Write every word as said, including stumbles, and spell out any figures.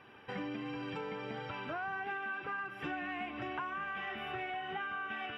But I'm afraid I feel like